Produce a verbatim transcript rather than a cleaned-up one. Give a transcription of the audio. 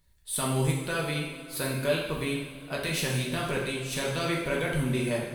ਸਮੂਹਿਕਤਾ ਵੀ, ਸੰਕਲਪ ਵੀ ਅਤੇ ਸ਼ਹੀਦਾਂ ਪ੍ਰਤੀ ਸ਼ਰਧਾ ਵੀ ਪ੍ਰਗਟ ਹੁੰਦੀ ਹੈ।